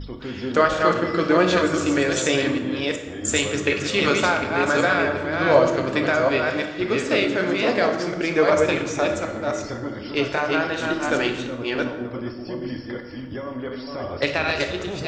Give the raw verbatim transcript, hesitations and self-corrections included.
Então acho que foi um filme que eu dei uma chance assim, meio sem, sem perspectiva, sabe? Ah, mas ah, do Oscar, eu vou tentar ver. E gostei, foi muito legal, me surpreendeu bastante, sabe? Ele tá na Netflix também. Ele tá na Netflix.